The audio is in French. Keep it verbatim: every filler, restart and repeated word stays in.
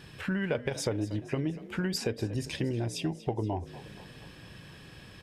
Plus la personne est diplômée, plus cette discrimination augmente.